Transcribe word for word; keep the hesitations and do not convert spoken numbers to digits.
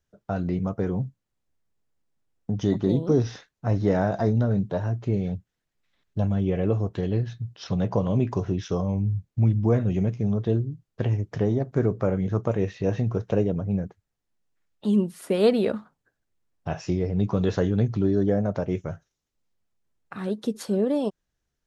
a Lima, Perú. Ok, Llegué y pues allá hay una ventaja que la mayoría de los hoteles son económicos y son muy buenos. Yo me quedé en un hotel tres estrellas, pero para mí eso parecía cinco estrellas, imagínate. ¿en serio? Así es, ni con desayuno incluido ya en la tarifa. Ay, qué chévere.